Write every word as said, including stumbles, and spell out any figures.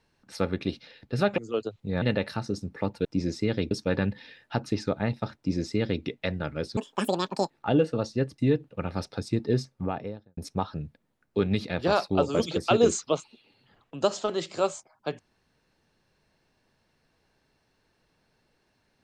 Das war wirklich, das war, glaub Sollte. ich, ja, einer der krassesten Plots dieser Serie ist, weil dann hat sich so einfach diese Serie geändert, weißt du? Da hast du gemerkt, okay. Alles, was jetzt passiert oder was passiert ist, war er ins Machen und nicht einfach Ja, so, also was wirklich passiert alles, ist. was. Und das fand ich krass. Halt